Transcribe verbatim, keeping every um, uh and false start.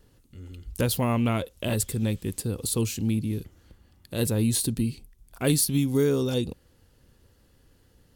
Mm-hmm. That's why I'm not as connected to social media as I used to be. I used to be real, like,